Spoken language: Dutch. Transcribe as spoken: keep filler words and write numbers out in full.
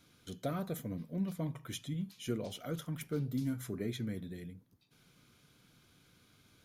De resultaten van een onafhankelijke studie zullen als uitgangspunt dienen voor deze mededeling.